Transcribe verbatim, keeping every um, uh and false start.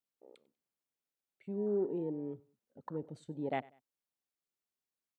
più, ehm, come posso dire